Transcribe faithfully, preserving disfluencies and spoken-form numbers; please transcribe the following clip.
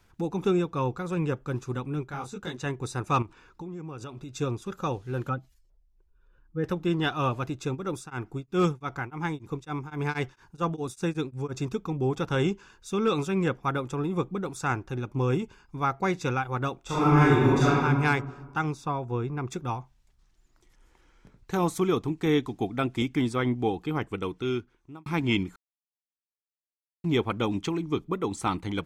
Bộ Công Thương yêu cầu các doanh nghiệp cần chủ động nâng cao sức cạnh tranh của sản phẩm cũng như mở rộng thị trường xuất khẩu lân cận. Về thông tin nhà ở và thị trường bất động sản quý tư và cả năm hai nghìn không trăm hai mươi hai do Bộ Xây dựng vừa chính thức công bố cho thấy số lượng doanh nghiệp hoạt động trong lĩnh vực bất động sản thành lập mới và quay trở lại hoạt động trong năm hai nghìn không trăm hai mươi hai tăng so với năm trước đó. Theo số liệu thống kê của Cục Đăng ký Kinh doanh Bộ Kế hoạch và Đầu tư, năm hai nghìn doanh nghiệp hoạt động trong lĩnh vực bất động sản thành lập